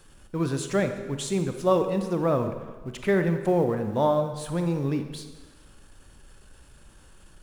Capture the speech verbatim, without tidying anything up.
It was a strength which seemed to flow into the road, which carried him forward in long, swinging leaps.